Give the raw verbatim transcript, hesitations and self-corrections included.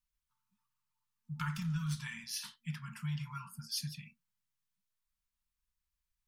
Back in those days, it went really well for the city.